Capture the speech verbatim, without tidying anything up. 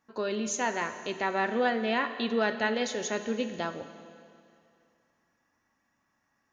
Barruko eliza da eta barrualdea hiru atalez osaturik dago.